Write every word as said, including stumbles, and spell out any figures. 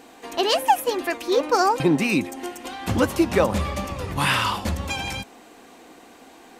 It is the same for people. Indeed. Let's keep going. Wow.